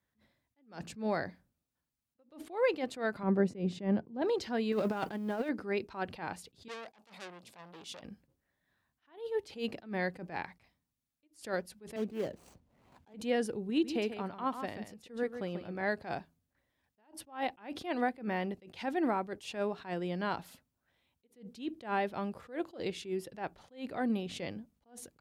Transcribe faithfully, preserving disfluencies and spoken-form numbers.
and much more. But before we get to our conversation, let me tell you about another great podcast here at the Heritage Foundation. How do you take America back? It starts with ideas. Ideas we, we take, take on, on offense, offense to reclaim, reclaim America. That's why I can't recommend The Kevin Roberts Show highly enough. It's a deep dive on critical issues that plague our nation, plus